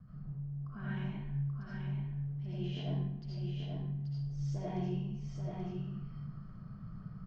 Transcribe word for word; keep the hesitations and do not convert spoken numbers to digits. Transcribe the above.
quiet, quiet, patient, patient, steady, steady.